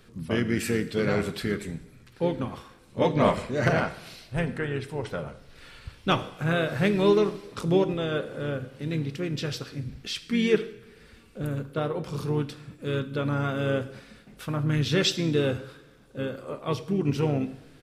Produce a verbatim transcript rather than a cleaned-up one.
B B C twintig veertien. Ook nog. Ook nog, ja. ja. Henk, kun je je eens voorstellen? Nou, uh, Henk Mulder, geboren uh, uh, in negentien tweeënzestig in Spier. Uh, daar opgegroeid. Uh, daarna uh, vanaf mijn zestiende uh, als boerenzoon